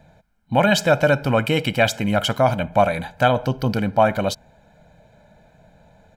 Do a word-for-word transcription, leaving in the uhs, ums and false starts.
Morjesta ja tervetuloa Geekkikästin jakso kahden pariin. Täällä on tuttuun tyylin paikalla